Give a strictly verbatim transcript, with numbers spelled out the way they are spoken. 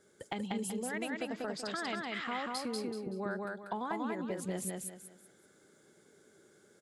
and he's, and he's learning, learning for the first, first time how, how to work, work on, on your business, business